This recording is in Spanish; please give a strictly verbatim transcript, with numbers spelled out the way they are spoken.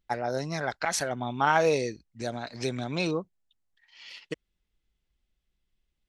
a la dueña de la casa, la mamá de, de, ama- de mi amigo.